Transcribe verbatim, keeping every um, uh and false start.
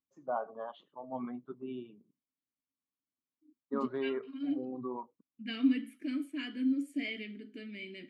cidade, né? Acho que foi um momento de eu de ver o mundo... Dar uma descansada no cérebro também, né?